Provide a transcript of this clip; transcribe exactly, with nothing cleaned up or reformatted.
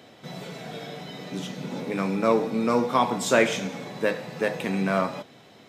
There's, you know, no no compensation that that can uh,